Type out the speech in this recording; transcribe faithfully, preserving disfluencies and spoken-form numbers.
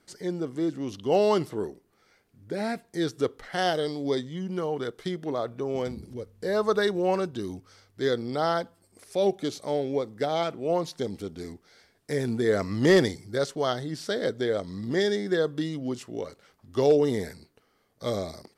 individuals going through. That is the pattern where you know that people are doing whatever they want to do. They're not focused on what God wants them to do. And there are many. That's why he said there are many there be which what? Go in. Uh,